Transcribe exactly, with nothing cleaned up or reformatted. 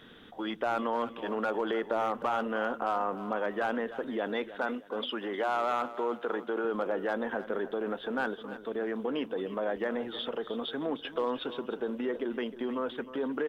Puritanos que en una goleta van a Magallanes y anexan con su llegada todo el territorio de Magallanes al territorio nacional. Es una historia bien bonita y en Magallanes eso se reconoce mucho. Entonces se pretendía que el veintiuno de septiembre